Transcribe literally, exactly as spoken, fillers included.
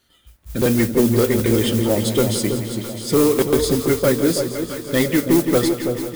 And then we prove the integration constancy. So let's simplify this. Negative two plus